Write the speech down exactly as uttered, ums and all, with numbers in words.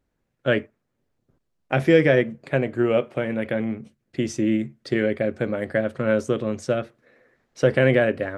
Like I feel like I kind of grew up playing like on P C too. Like I played Minecraft when I was little and stuff. So I kind of got it down.